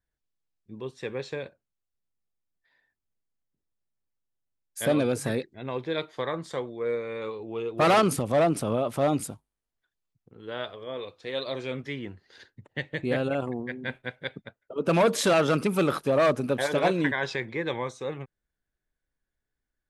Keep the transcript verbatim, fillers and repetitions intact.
بص يا باشا، انا استنى قلت بس هي. لك انا قلت لك فرنسا و... و... فرنسا وارجنتين. فرنسا بقى فرنسا. لا غلط، هي الارجنتين. يا لهوي. طب انت ما قلتش الارجنتين في الاختيارات، انت انا بضحك بتشتغلني. عشان كده، ما هو السؤال.